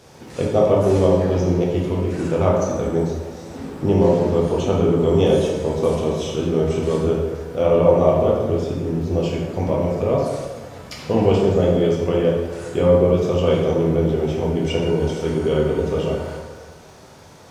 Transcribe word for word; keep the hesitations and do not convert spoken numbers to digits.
Tak naprawdę nie mam powiedzmy jakiejkolwiek interakcji, tak więc nie mam w ogóle potrzeby go mieć, bo cały czas śledzimy przygody Leonarda, który jest jednym z naszych kompanów teraz. On właśnie znajduje zbroję Białego Rycerza i tam nim będziemy się mogli przemieniać w tego Białego Rycerza.